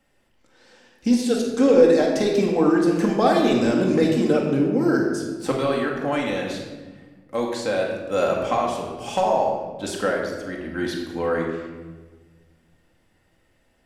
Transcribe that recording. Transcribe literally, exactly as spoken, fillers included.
He's just good at taking words and combining them and making up new words. So, Bill, your point is, Oak said the Apostle Paul describes the three degrees of glory.